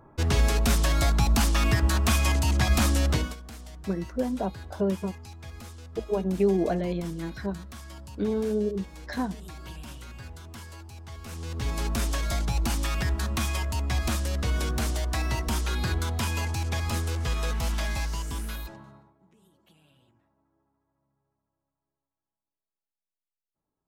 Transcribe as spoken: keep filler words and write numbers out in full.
เหมือนเพื่อนแบบเคยแบบกวนอยู่ อะไรอย่างเงี้ยค่ะ อืม ค่ะ